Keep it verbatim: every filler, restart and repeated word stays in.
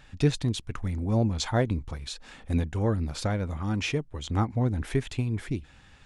Distance between Wilma's hiding place and the door in the side of the Han ship was not more than fifteen feet.